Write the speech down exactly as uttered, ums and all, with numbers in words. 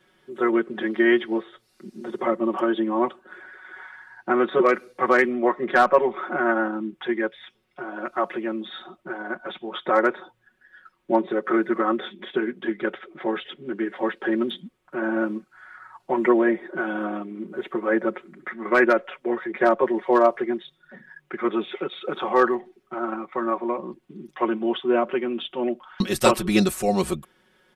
they're waiting to engage with the Department of Housing on it. And it's about providing working capital um, to get uh, applicants, uh, I suppose, started once they approve the grant to, to get first, maybe first payments um, underway. Um, it's provide that provide that working capital for applicants, because it's it's, it's a hurdle uh, for an awful lot, probably most of the applicants, Donald. Is that but, to be in the form of a